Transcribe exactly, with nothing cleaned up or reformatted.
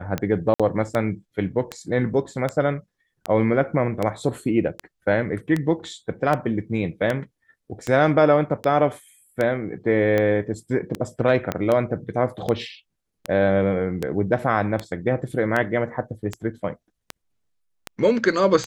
هتيجي تدور مثلا في البوكس، لان البوكس مثلا او الملاكمه انت محصور في ايدك، فاهم؟ الكيك بوكس انت بتلعب بالاثنين، فاهم؟ وكمان بقى لو انت بتعرف، فاهم، ت- تست... تبقى سترايكر، اللي هو انت بتعرف تخش آه، وتدافع عن نفسك، دي هتفرق معاك جامد حتى في الستريت فايت. ممكن اه، بس